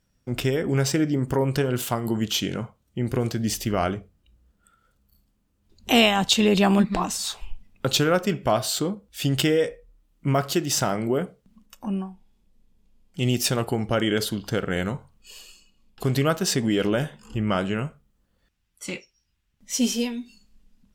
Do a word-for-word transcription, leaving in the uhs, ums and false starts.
anche una serie di impronte nel fango vicino, impronte di stivali. E acceleriamo il passo. Accelerate il passo finché macchie di sangue oh no. iniziano a comparire sul terreno. Continuate a seguirle, immagino. Sì. Sì, sì.